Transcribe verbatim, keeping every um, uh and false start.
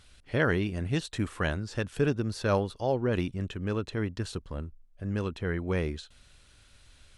Harry and his two friends had fitted themselves already into military discipline and military ways.